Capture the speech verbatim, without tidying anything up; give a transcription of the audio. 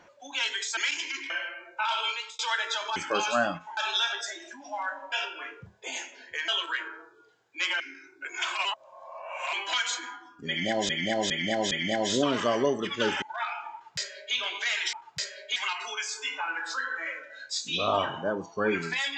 Who gave it to me? I will make sure that your body first round. Body levitate you hard. Damn. Accelerate. Nigga. No. I'm punching. Yeah, Marvin, Marvin, Marvin, Marvin Williams all over the place. He gonna vanish. He when I pull this stick out of the trick bag. Wow, that was crazy.